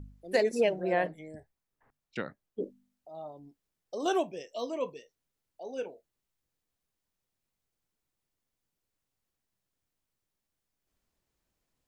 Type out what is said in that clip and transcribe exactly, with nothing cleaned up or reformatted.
Let me get some bread on here. Sure. Um, a little bit, a little bit, a little.